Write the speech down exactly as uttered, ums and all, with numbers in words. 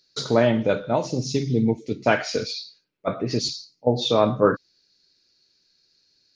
claim that Nelson simply moved to Texas, but this is also adverse.